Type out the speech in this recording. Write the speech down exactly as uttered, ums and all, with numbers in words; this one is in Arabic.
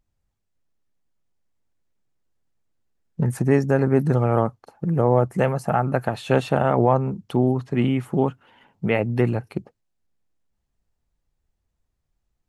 الفتيس ده اللي بيدي الغيارات، اللي هو تلاقي مثلا عندك على الشاشة واحد اتنين تلاتة اربعة، بيعدلك كده.